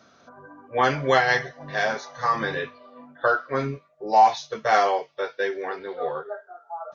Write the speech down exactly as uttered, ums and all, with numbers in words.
One wag has commented, Kirkland lost the battle, but they won the war.